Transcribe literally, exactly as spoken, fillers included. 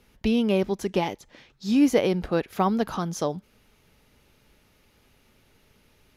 being able to get user input from the console.